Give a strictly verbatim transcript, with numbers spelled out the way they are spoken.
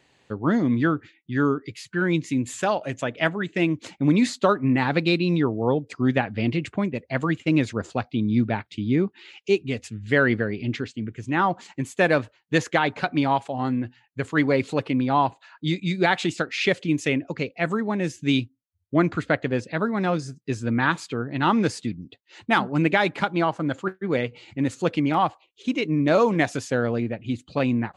the room, you're, you're experiencing self. It's like everything. And when you start navigating your world through that vantage point, that everything is reflecting you back to you, it gets very, very interesting, because now instead of this guy cut me off on the freeway, flicking me off, you, you actually start shifting, saying, okay, everyone is the one perspective is everyone else is the master and I'm the student. Now, when the guy cut me off on the freeway and is flicking me off, he didn't know necessarily that he's playing that